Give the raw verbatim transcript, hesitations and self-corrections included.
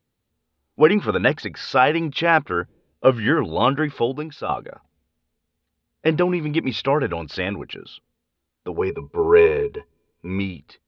waiting for the next exciting chapter of your laundry folding saga. And don't even get me started on sandwiches. The way the bread, meat,